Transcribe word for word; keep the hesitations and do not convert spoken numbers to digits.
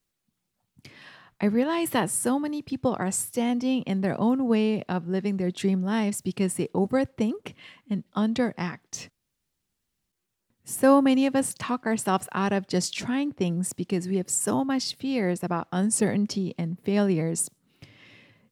I realize that so many people are standing in their own way of living their dream lives because they overthink and underact. So many of us talk ourselves out of just trying things because we have so much fears about uncertainty and failures.